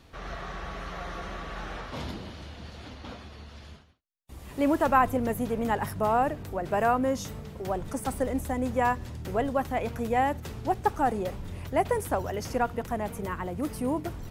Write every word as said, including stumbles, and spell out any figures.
لمتابعة المزيد من الأخبار والبرامج والقصص الإنسانية والوثائقيات والتقارير، لا تنسوا الاشتراك بقناتنا على يوتيوب